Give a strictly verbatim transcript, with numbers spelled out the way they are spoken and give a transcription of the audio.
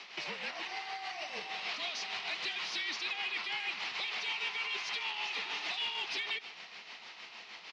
Cross, and Dempsey's denied again, and Donovan has scored! Oh, can you...